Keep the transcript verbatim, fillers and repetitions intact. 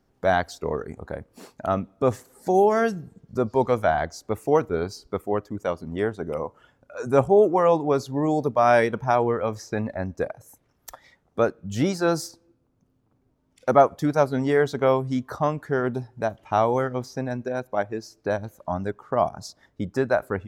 backstory, okay? Um, before the book of Acts, before this, before two thousand years ago, the whole world was ruled by the power of sin and death. But Jesus, about two thousand years ago, he conquered that power of sin and death by his death on the cross. He did that for